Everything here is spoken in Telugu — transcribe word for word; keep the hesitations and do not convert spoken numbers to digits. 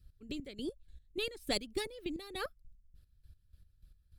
ఉండిందని నేను సరిగ్గానే విన్నానా?